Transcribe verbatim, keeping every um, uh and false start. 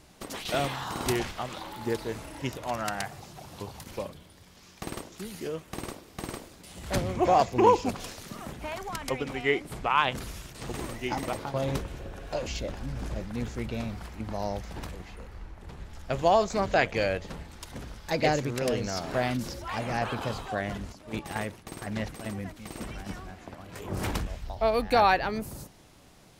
Um, dude, I'm dipping. He's on our ass. Oh, fuck. See ya. Oh, bye, Felicia. Hey, open the gate. Bye. Open the gate. Bye. Playing... Oh shit! I'm a new free game. Evolve. Oh shit. Evolve's not that good. I got it's it because really not. friends. I got it because friends. We I I miss playing with mutual friends, and that's the only game. Oh god, I'm.